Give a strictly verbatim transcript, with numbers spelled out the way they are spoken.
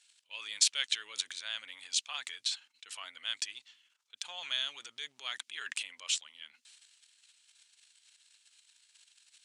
While the inspector was examining his pockets to find them empty, a tall man with a big black beard came bustling in.